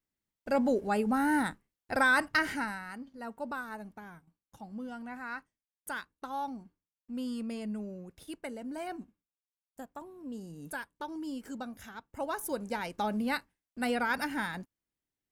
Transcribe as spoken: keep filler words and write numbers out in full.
ระบุไว้ว่าร้านอาหารแล้วก็บาร์ต่างๆของเมืองนะคะจะต้องมีเมนูที่เป็นเล่มๆจะต้องมีจะต้องมีคือบังคับเพราะว่าส่วนใหญ่ตอนนี้ในร้านอาหาร